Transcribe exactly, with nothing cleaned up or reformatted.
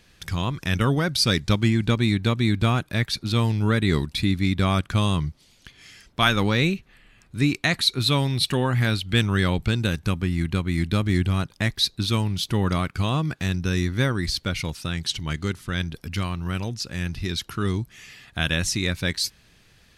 com and our website, w w w dot x zone radio t v dot com. By the way, the X Zone store has been reopened at w w w dot x zone store dot com, and a very special thanks to my good friend John Reynolds and his crew at S E F X